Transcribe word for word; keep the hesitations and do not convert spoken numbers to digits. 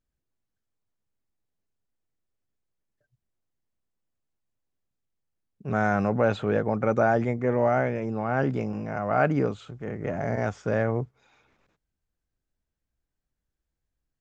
Mano, pues eso voy a contratar a alguien que lo haga y no a alguien, a varios que, que hagan aseo.